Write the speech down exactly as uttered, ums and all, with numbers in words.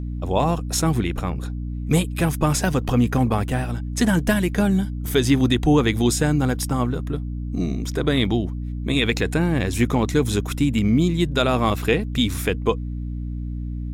Voir sans vous les prendre. Mais quand vous pensez à votre premier compte bancaire, tu sais, dans le temps à l'école, là, vous faisiez vos dépôts avec vos scènes dans la petite enveloppe. Là. Hum, c'était bien beau. Mais avec le temps, ce vieux compte-là vous a coûté des milliers de dollars en frais, puis vous ne faites pas